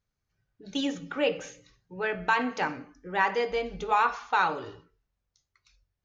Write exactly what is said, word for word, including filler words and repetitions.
These grigs were bantam rather than dwarf fowl.